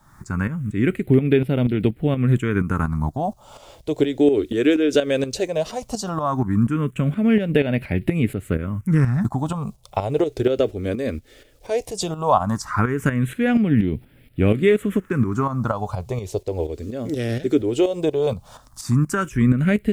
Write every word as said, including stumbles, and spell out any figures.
잖아요. 이제 이렇게 고용된 사람들도 포함을 해줘야 된다라는 거고, 또 그리고 예를 들자면은 최근에 화이트진로하고 민주노총 화물연대 간의 갈등이 있었어요. 예. 그거 좀 안으로 들여다 보면은 화이트진로 안에 자회사인 수양물류 여기에 소속된 노조원들하고 갈등이 있었던 거거든요. 예. 그 노조원들은 진짜 주인은 화이트